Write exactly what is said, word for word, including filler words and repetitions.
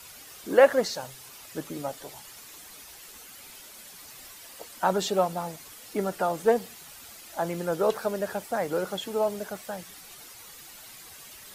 לך לשם ותלמד תורה. אבא שלו אמר לו, אם אתה עוזב, אני מנדה אותך מנכסיי, לא יהיה לך שום דבר מנכסיי.